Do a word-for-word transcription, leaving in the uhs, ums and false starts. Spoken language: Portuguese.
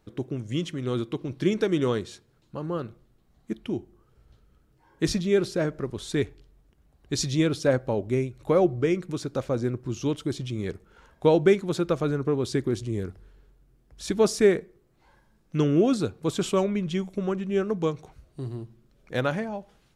eu tô com vinte milhões, eu tô com trinta milhões. Mas, mano, e tu? Esse dinheiro serve para você? Esse dinheiro serve para alguém? Qual é o bem que você está fazendo para os outros com esse dinheiro? Qual é o bem que você está fazendo para você com esse dinheiro? Se você não usa, você só é um mendigo com um monte de dinheiro no banco. Uhum. É na real.